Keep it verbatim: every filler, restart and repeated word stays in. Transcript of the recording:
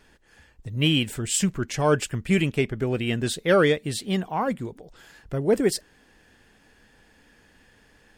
The need for supercharged computing capability in this area is inarguable, but whether it's